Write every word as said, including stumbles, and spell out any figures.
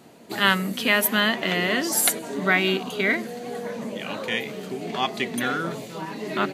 Um, chiasma is right here. Yeah, okay, cool. Optic nerve.